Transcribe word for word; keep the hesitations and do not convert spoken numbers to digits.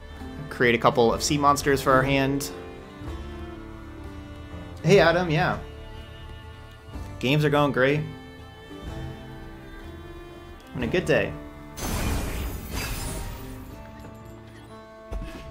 Create a couple of sea monsters for our hand. Hey Adam, yeah. Games are going great. Having a good day.